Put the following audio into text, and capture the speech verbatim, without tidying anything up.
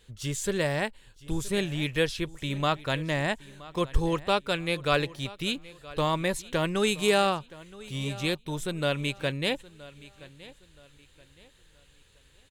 जिसलै तुसें लीडरशिप टीमा कन्नै कठोरता कन्नै गल्ल कीती तां में सटन्न होई गेआ की जे तुस नरमी कन्नै